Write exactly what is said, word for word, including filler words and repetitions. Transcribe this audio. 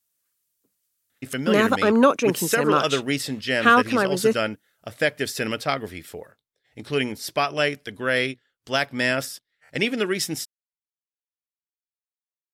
familiar now to that me I'm not drinking with several so much, other recent gems that he's also resist- done effective cinematography for, including Spotlight, The Grey, Black Mass, and even the recent